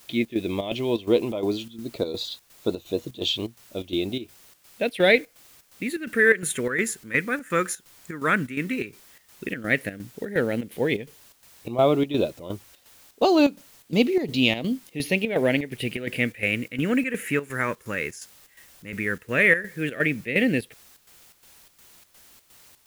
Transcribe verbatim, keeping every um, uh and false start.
key through the modules written by Wizards of the Coast for the fifth edition of D and D. That's right. These are the pre-written stories made by the folks who run D and D. We didn't write them. We're here to run them for you. And why would we do that, Thorn? Well, Luke, maybe you're a D M who's thinking about running a particular campaign and you want to get a feel for how it plays. Maybe you're a player who's already been in this